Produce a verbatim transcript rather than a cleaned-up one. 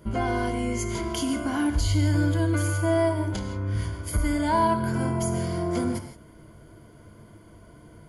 Bodies keep our children fed, fill our cups.